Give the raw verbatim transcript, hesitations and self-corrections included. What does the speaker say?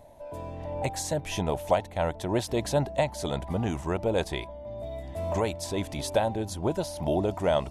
Exceptional flight characteristics and excellent maneuverability. Great safety standards with a smaller ground